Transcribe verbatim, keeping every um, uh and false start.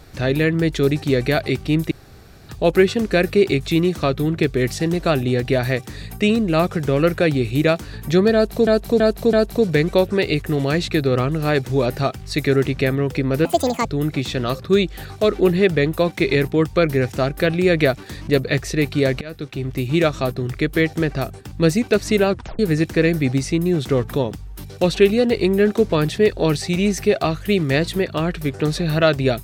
Thailand में चोरी किया गया एक कीमती ऑपरेशन करके एक चीनी खातून के पेट से निकाल लिया गया है। तीन लाख डॉलर का ये हीरा जुमेरात को रात को रात को रात को बैंकॉक में एक नुमाइश के दौरान गायब हुआ था। सिक्योरिटी कैमरों की मदद से चीनी खातून की शनाख्त हुई और उन्हें बैंकॉक के एयरपोर्ट पर गिरफ्तार कर लिया गया। जब एक्सरे किया गया तो कीमती हीरा खातून के पेट में था। मजीद तफसीलात के लिए विजिट करें B B C news dot com. Australia ने इंग्लैंड को पांचवें और सीरीज के आखिरी मैच में आठ विकेटों से हरा दिया।